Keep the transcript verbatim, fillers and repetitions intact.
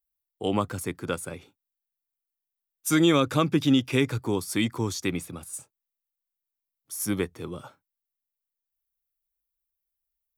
お任せください。次は完璧に計画を遂行してみせます。すべては